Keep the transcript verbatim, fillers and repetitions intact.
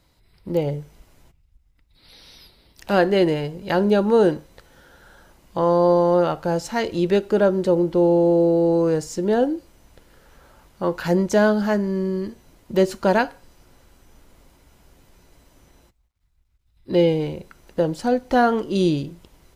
네. 아, 네네. 양념은, 어, 아까 사, 이백 그램 정도였으면, 어, 간장 한 네 숟가락? 네. 그다음 설탕 이.